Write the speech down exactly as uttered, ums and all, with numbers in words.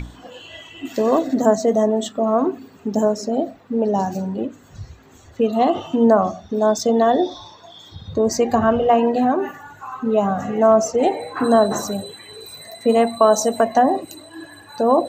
तो ध से धनुष को हम ध से मिला देंगे। फिर है न, न से नल, तो इसे कहाँ मिलाएंगे हम, यहाँ, न से नल से। फिर है प से पतंग, तो